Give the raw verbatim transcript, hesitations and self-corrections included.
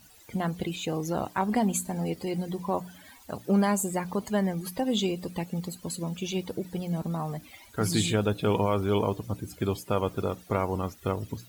k nám prišiel z Afganistanu. Je to jednoducho u nás zakotvené v ústave, že je to takýmto spôsobom. Čiže je to úplne normálne. Každý žiadateľ o azyl automaticky dostáva teda právo na zdravotnú